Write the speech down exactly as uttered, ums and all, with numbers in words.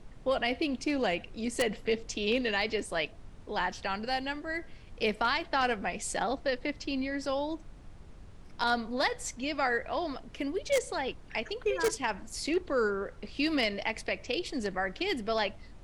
Well, and I think too, like you said fifteen, and I just like latched onto that number. If I thought of myself at fifteen years old, um, let's give our, oh, can we just like, I think we yeah. just have superhuman expectations of our kids, but like,